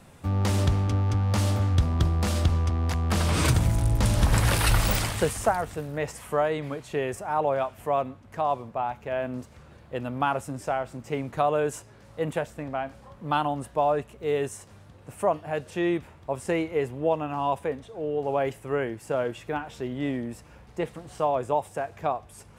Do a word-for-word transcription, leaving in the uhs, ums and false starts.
So Saracen Mist frame, which is alloy up front, carbon back end in the Madison Saracen team colours. Interesting about Manon's bike is the front head tube obviously is one and a half inch all the way through, so she can actually use different size offset cups